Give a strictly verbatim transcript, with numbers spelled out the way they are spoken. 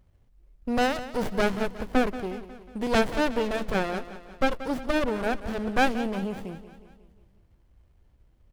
ਮੈਂ ਉਸਦਾ ਹੱਥ ਫੜ ਕੇ ਦਿਲਾਸਾ ਦੇਣਾ ਚਾਹਿਆ, ਪਰ ਉਸਦਾ ਰੋਣਾ ਥੰਮਦਾ ਹੀ ਨਹੀਂ ਸੀ।